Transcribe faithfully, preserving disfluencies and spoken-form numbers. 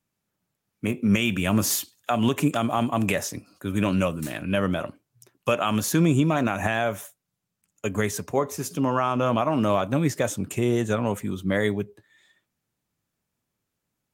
Maybe I'm a, I'm looking. I'm I'm, I'm guessing because we don't know the man. I never met him, but I'm assuming he might not have a great support system around him. I don't know. I know he's got some kids. I don't know if he was married with